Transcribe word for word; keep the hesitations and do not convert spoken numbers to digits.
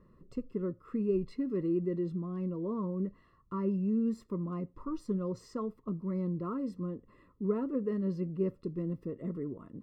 particular creativity that is mine alone, I use for my personal self-aggrandizement rather than as a gift to benefit everyone.